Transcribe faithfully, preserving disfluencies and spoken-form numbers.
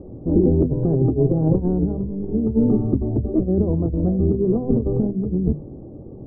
Pero mas tranquilo los caminos